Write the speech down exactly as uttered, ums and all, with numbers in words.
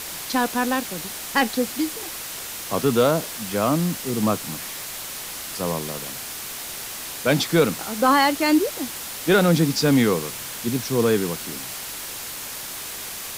Çarparlar kadın. Herkes biz mi? Adı da Can Irmak'mış. Zavallı adam. Ben çıkıyorum. Daha erken değil mi? Bir an önce gitsem iyi olur. Gidip şu olaya bir bakayım.